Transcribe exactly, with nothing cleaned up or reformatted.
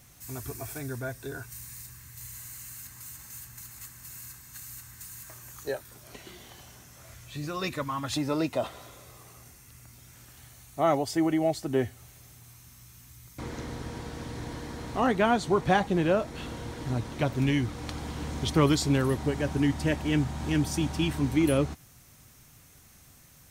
when I put my finger back there. Yep. She's a leaker, Mama. She's a leaker. All right, we'll see what he wants to do. All right, guys, we're packing it up. I got the new, just throw this in there real quick, got the new Tech M C T from Vito.